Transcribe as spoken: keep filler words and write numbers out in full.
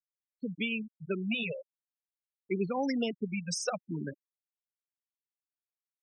to be the meal. It was only meant to be the supplement.